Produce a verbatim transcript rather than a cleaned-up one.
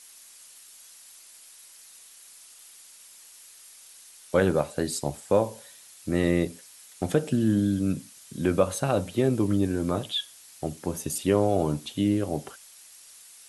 Ouais, le Barça, ils sont forts. Mais en fait, le, le Barça a bien dominé le match en possession, en tir, en